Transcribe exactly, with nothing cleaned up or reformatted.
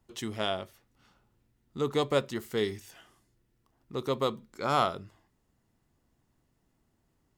what you have. Look up at your faith. Look up at God.